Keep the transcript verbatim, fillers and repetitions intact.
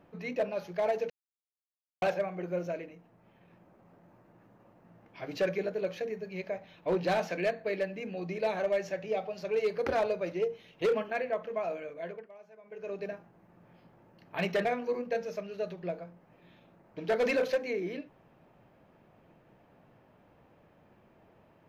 त्यांना स्वीकारायचं बाळासाहेब आंबेडकर झाले नाही. हा विचार केला तर लक्षात येतं की हे काय. अहो ज्या सगळ्यात पहिल्यांदी मोदीला हरवायसाठी आपण सगळे एकत्र आलं पाहिजे हे म्हणणारे डॉक्टर ॲडव्होकेट बाळासाहेब आंबेडकर होते ना. आणि त्यांच्यावरून त्यांचा समजुता तुटला का. तुमच्या कधी लक्षात येईल